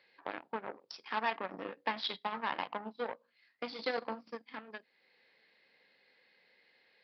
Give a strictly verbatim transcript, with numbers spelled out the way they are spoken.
或者其他外国人的办事方法来工作，但是这个公司他们的